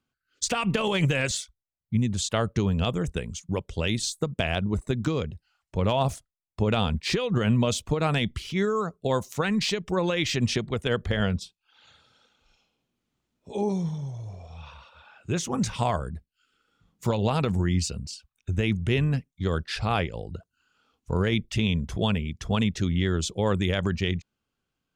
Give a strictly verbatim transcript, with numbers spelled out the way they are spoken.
Stop doing this. You need to start doing other things. Replace the bad with the good. Put off, put on. Children must put on a pure or friendship relationship with their parents. Oh, this one's hard for a lot of reasons. They've been your child for eighteen, twenty, twenty-two years, or the average age